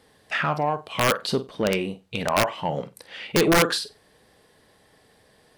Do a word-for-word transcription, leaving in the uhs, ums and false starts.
have our part to play in our home. It works